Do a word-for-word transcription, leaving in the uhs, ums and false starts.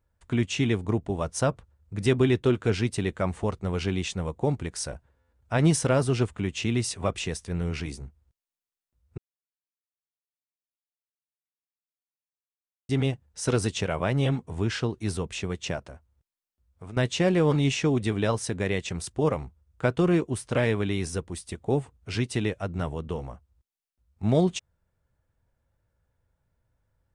включили в группу WhatsApp, где были только жители комфортного жилищного комплекса, они сразу же включились в общественную жизнь. С разочарованием вышел из общего чата. Вначале он еще удивлялся горячим спорам, которые устраивали из-за пустяков жители одного дома. Молча